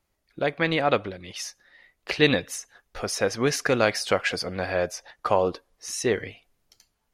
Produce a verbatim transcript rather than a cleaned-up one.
Like many other blennies, clinids possess whisker-like structures on their heads called cirri.